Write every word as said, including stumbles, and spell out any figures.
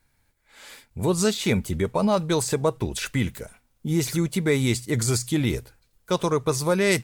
Вот зачем тебе понадобился батут, шпилька, если у тебя есть экзоскелет, который позволяет